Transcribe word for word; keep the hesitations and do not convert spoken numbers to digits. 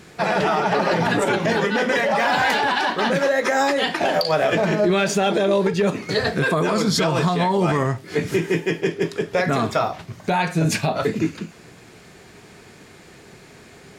Remember that guy? Remember that guy? Yeah, whatever. You want to stop that over, Joe? If I that wasn't was so hungover. Back no. to the top. Back to the top.